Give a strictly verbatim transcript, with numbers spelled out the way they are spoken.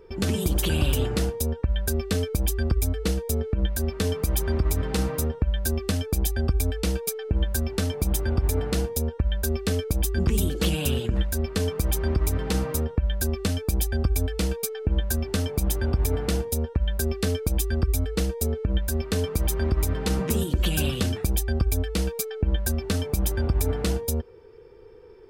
Beat Game. Beat Game. Beat Game.